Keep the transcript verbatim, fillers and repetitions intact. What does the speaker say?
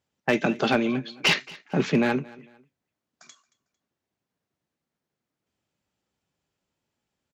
hay tantos animes que al final...